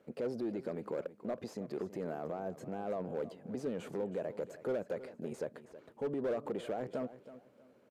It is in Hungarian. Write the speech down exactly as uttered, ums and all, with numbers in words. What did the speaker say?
Kezdődik, amikor napi szintű rutinná vált nálam, hogy bizonyos vloggereket követek, nézek. Hobbiból akkor is vágtam,